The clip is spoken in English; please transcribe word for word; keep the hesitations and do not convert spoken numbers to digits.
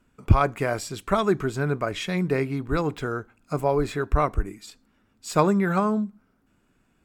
The podcast is proudly presented by Shane Dagey, Realtor of Always Here Properties. Selling your home?